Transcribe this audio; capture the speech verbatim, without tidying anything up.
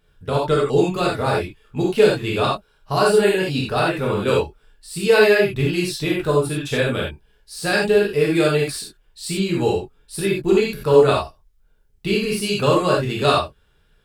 doctor Omkar Roy ముఖ్య అతిథిగా హాజరైన ఈ కార్యక్రమంలో CII Delhi state council chairman, శాంటెల్ avionics CEO Shri Puneeth Kaura, టివిసి గౌరవ అతిథిగా